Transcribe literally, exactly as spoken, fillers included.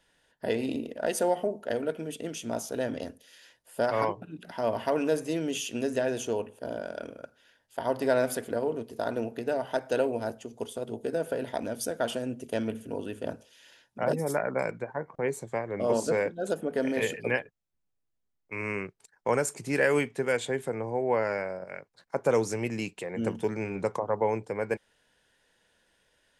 هي... هيسوحوك، هيقول لك مش امشي مع السلامة يعني. اه. فحاول حاول حاول الناس دي، مش الناس دي عايزة شغل. ف... فحاول تيجي على نفسك في الأول وتتعلم وكده، وحتى لو هتشوف كورسات وكده فالحق نفسك عشان تكمل في الوظيفة يعني. ايوه، بس لا لا، دي حاجه كويسه فعلا. اه بص، بس آه، للأسف ما كملش برضه. نا- مم. هو ناس كتير قوي بتبقى شايفه ان هو حتى لو زميل ليك، يعني انت مم. بتقول ان ده كهرباء وانت مدني،